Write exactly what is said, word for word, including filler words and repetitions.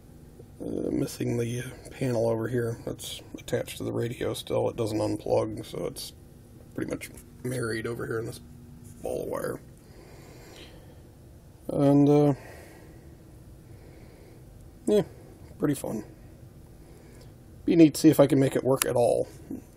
Uh, missing the uh, panel over here that's attached to the radio still. It doesn't unplug, so it's pretty much married over here in this ball of wire. And, uh, yeah, pretty fun. Be neat to see if I can make it work at all.